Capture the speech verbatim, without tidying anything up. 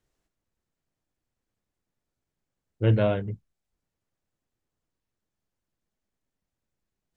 Verdade.